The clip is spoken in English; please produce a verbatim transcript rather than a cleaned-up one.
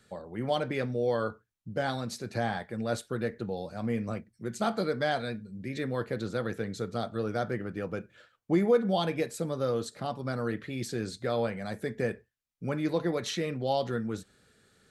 Or we want to be a more balanced attack and less predictable. I mean, like, it's not that it matters. D J Moore catches everything, so it's not really that big of a deal, but we would want to get some of those complementary pieces going. And I think that when you look at what Shane Waldron was